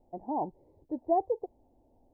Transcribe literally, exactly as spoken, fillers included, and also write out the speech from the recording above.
at home, that that's a